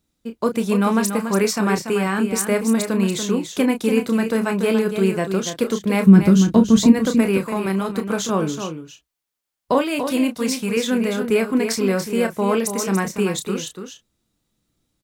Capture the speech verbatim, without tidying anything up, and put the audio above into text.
Ότι γινόμαστε χωρίς αμαρτία αν πιστεύουμε στον Ιησού και να κηρύττουμε το Ευαγγέλιο του ύδατος και του Πνεύματος όπως είναι το περιεχόμενό του προς όλους. Όλοι εκείνοι που ισχυρίζονται ότι έχουν εξηλαιωθεί από όλες τις αμαρτίες τους,